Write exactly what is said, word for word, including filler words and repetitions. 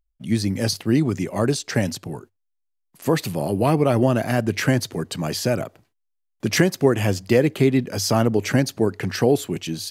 using S three with the Artist Transport. First of all, why would I want to add the transport to my setup? The transport has dedicated assignable transport control switches